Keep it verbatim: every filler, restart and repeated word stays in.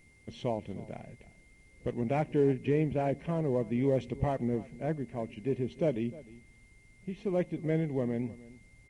of salt in the diet. But when Doctor James I. Connor of the U S Department of Agriculture did his study, he selected men and women